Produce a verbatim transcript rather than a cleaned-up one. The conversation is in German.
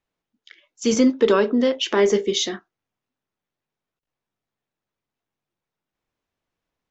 Sie sind bedeutende Speisefischer.